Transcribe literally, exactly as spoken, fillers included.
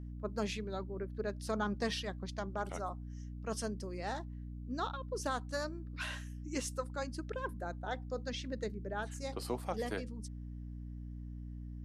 podnosimy do góry, które, co nam też jakoś tam bardzo tak. procentuje. No a poza tym jest to w końcu prawda, tak? Podnosimy te wibracje. To są fakty. Lepiej funkcjonuje.